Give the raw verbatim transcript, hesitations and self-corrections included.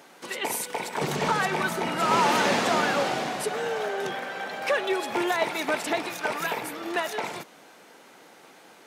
This I was right, Doyle. Can you blame me for taking the rat's medicine?